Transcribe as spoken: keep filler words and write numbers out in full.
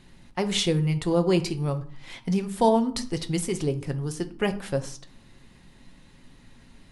I was shown into a waiting room and informed that Missus Lincoln was at breakfast.